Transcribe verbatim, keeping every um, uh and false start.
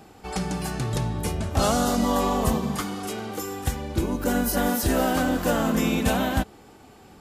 Amo tu cansancio al caminar.